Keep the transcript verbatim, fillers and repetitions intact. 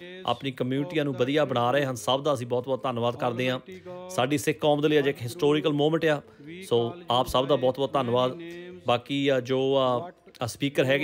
ਆਪਣੀ ਕਮਿਊਨਿਟੀਆਂ ਨੂੰ ਵਧੀਆ ਬਣਾ ਰਹੇ ਹਨ। ਸਭ ਦਾ ਅਸੀਂ ਬਹੁਤ ਬਹੁਤ ਧੰਨਵਾਦ ਕਰਦੇ ਹਾਂ। ਸਾਡੀ ਸਿੱਖ ਕੌਮ ਦੇ ਲਈ ਅੱਜ ਇੱਕ ਹਿਸਟੋਰੀਕਲ ਮੂਮੈਂਟ ਆ, ਸੋ ਆਪ ਸਭ ਦਾ ਬਹੁਤ ਬਹੁਤ ਧੰਨਵਾਦ। ਬਾਕੀ ਜੋ ਸਪੀਕਰ ਹੈਗੇ